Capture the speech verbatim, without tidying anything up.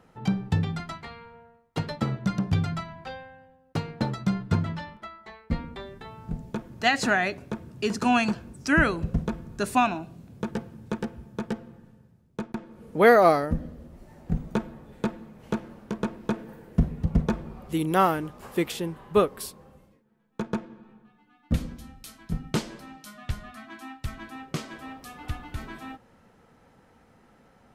That's right, it's going through the funnel. Where are the non-fiction books?